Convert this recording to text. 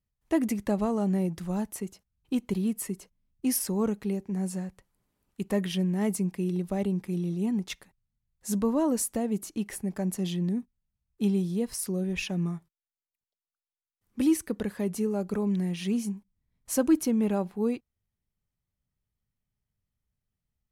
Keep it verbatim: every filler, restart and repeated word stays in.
Так диктовала она и двадцать, и тридцать, и сорок лет назад. И также Наденька или Варенька или Леночка забывала ставить «икс» на конце «жену» или «е» в слове «шама». Близко проходила огромная жизнь, события мировой